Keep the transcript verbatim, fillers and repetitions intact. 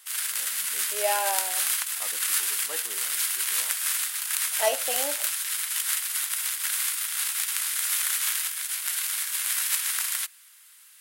And yeah. Other people would likely run into as well. I think